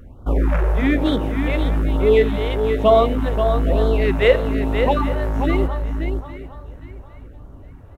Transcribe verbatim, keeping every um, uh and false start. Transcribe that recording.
Du virker litt sånn redd.